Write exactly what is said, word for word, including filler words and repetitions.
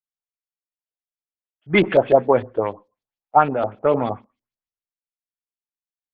Vizca se ha puesto. Anda, toma.